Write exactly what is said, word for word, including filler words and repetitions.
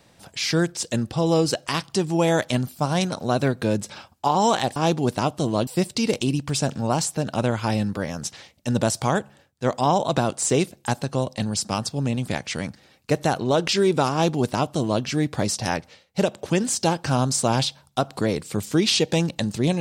Shirts and polos, activewear, and fine leather goods, all at Vibe without the lug, fifty to eighty percent less than other high-end brands. And the best part? They're all about safe, ethical, and responsible manufacturing. Get that luxury vibe without the luxury price tag. Hit up quince.com slash upgrade for free shipping and three hundred